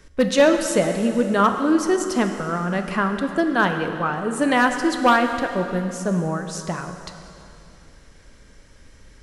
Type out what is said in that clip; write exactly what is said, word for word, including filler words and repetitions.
But Joe said he would not lose his temper on account of the night it was, and asked his wife to open some more stout.